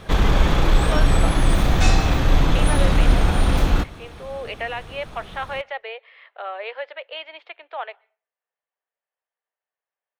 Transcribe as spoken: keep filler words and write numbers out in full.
এইভাবে মেনে নাও। কিন্তু এটা লাগিয়ে ফর্সা হয়ে যাবে, আহ, এ হয়ে যাবে, এই জিনিসটা কিন্তু অনেক